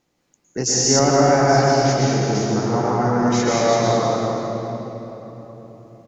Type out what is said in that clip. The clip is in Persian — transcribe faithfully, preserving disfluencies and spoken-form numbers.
بسیار عصر شده بود و همان بسیار ساکت بود.